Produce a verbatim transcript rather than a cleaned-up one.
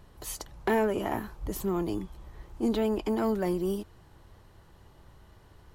Earlier this morning, injuring an old lady